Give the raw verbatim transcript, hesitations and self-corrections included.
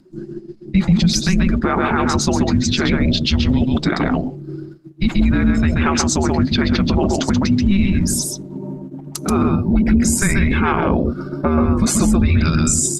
If you just think about how society's changed during lockdown, you then think how society's changed in the last twenty years, uh, we can see how, uh, for some leaders,